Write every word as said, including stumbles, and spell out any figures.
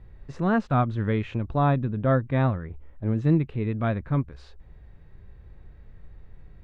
This last observation applied to the dark gallery, and was indicated by the compass.